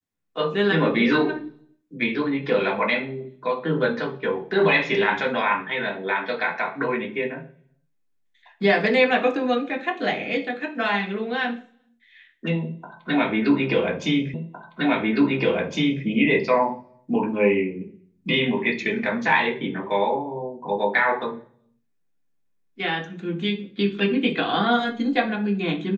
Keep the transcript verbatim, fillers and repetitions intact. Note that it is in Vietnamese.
Ờ, nên là nhưng mà ví cũng thắc mắc. dụ ví dụ như kiểu là bọn em có tư vấn cho kiểu tức là bọn em chỉ làm cho đoàn hay là làm cho cả cặp đôi này kia nữa. Dạ bên em là có tư vấn cho khách lẻ, cho khách đoàn luôn á anh. Nhưng nhưng mà ví dụ như kiểu là chi nhưng mà ví dụ như kiểu là chi phí để cho một người đi một cái chuyến cắm trại ấy thì nó có có có cao không? Dạ thường thường chi chi phí thì cỡ chín trăm năm mươi ngàn trên